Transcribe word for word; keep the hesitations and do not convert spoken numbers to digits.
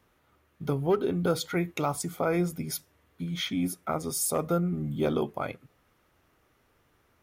The wood industry classifies the species as a southern yellow pine.